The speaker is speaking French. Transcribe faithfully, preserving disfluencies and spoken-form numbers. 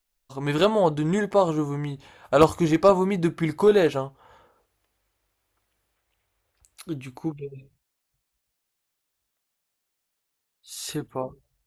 Mais vraiment, de nulle part je vomis. Alors que j'ai pas vomi depuis le collège, hein. Et du coup, ben, je sais pas.